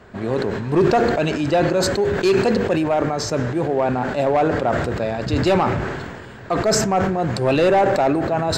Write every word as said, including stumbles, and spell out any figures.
હતો। મૃતક અને ઈજાગ્રસ્તો એક જ પરિવારના સભ્યો હોવાના અહેવાલ પ્રાપ્ત થયા છે, જેમાં અકસ્માતમાં ધોલેરા તાલુકાના